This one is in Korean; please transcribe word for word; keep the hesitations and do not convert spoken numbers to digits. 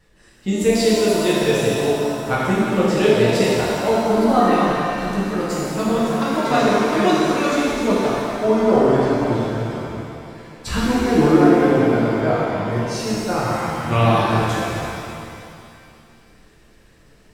흰색 실크 소재 드레스에도 같은 클러치를 매치했다. 어, 검소하네요. 같은 클러치. 한번, 한 번까지, 한 번 클러치를 풀었다. 어, 이거 어디서 보여주나요? 착용의 논란이 온다는 거야. 매치했다. 아, 그렇죠.